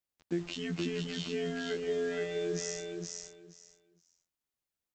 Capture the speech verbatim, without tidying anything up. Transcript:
The Q Q Q is